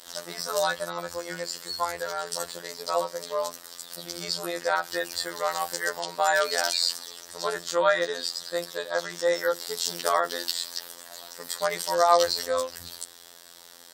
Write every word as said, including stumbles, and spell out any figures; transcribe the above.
And these little economical units you can find around much of the developing world can be easily adapted to run off of your home biogas. And what a joy it is to think that every day your kitchen garbage from twenty-four hours ago